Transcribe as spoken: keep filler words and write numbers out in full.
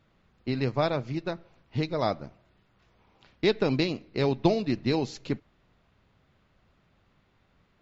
e levar a vida regalada. E também é o dom de Deus que